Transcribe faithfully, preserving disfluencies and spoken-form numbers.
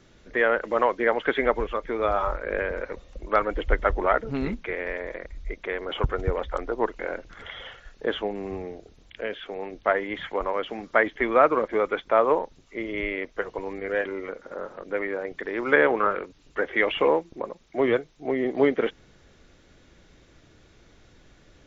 Bueno, digamos que Singapur es una ciudad eh, realmente espectacular uh-huh. y que y que me sorprendió bastante porque es un es un país, bueno, es un país ciudad, una ciudad-estado, y pero con un nivel uh, de vida increíble, una, precioso, bueno, muy bien, muy muy interesante.